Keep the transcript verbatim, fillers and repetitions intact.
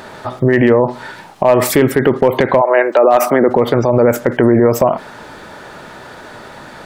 video, or feel free to post a comment or ask me the questions on the respective videos.